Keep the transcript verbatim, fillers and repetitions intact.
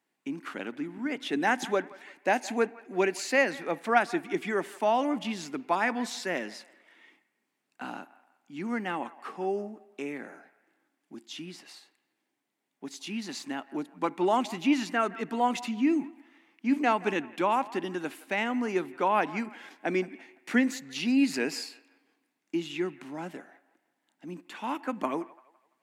incredibly rich. And that's what that's what, what it says for us. If, if you're a follower of Jesus, the Bible says uh, you are now a co-heir with Jesus. What's Jesus now? What, what belongs to Jesus now, it belongs to you. You've now been adopted into the family of God. You, I mean, Prince Jesus is your brother. I mean, talk about